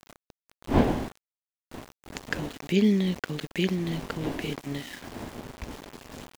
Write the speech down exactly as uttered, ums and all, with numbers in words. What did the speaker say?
Колыбельная, колыбельная, колыбельная.